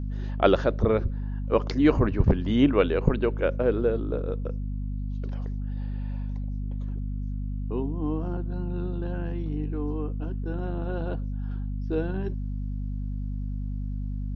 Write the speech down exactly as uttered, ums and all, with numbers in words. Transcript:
على خاطر وقت اللي يخرجوا في الليل ولا يخرجوا ك... ال... ال... وهذا الليل أتى